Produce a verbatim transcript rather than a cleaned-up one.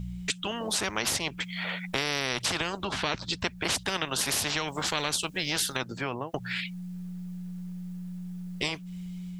costumam ser mais simples. É, tirando o fato de ter pestana, não sei se você já ouviu falar sobre isso, né, do violão. Em